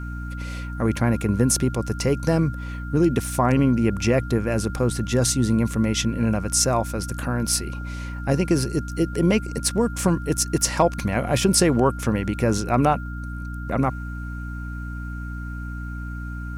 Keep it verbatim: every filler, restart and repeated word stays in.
Are we trying to convince people to take them? Really defining the objective as opposed to just using information in and of itself as the currency. I think is it it, it make it's worked for it's it's helped me. I, I shouldn't say worked for me because I'm not I'm not